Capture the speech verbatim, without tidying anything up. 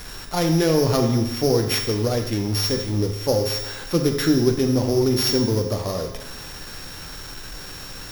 I know how you forged the writing setting the false for the true within the holy symbol of the heart.